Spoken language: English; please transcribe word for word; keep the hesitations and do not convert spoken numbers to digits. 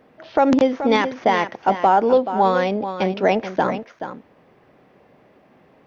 from his knapsack a bottle of wine and drank some.